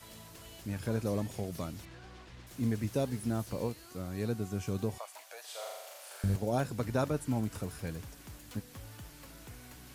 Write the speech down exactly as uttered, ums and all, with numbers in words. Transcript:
מייחלת לעולם חורבן. היא מביטה בבנה הפעוט, הילד הזה שעודו חף מפשע, ורואה איך בגדה בעצמה ומתחלחלת.